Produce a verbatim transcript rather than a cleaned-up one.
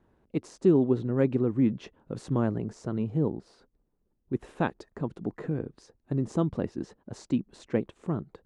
It still was an irregular ridge of smiling sunny hills, with fat, comfortable curves, and in some places a steep, straight front.